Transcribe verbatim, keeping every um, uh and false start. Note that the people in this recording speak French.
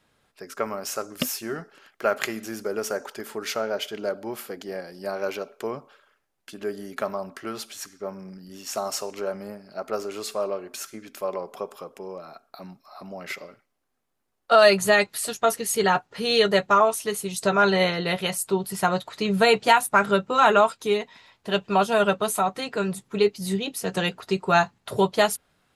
Fait que c'est comme un cercle vicieux. Puis après, ils disent, ben là, ça a coûté full cher acheter de la bouffe, fait qu'ils ils en rajoutent pas. Puis là, ils commandent plus, puis c'est comme, ils s'en sortent jamais, à la place de juste faire leur épicerie, puis de faire leur propre repas à, à, à moins cher. Ah, exact. Puis ça, je pense que c'est la pire dépense, là, c'est justement le, le resto. Tu sais, ça va te coûter vingt pièces par repas, alors que t'aurais pu manger un repas santé, comme du poulet puis du riz, puis ça t'aurait coûté quoi? Trois pièces.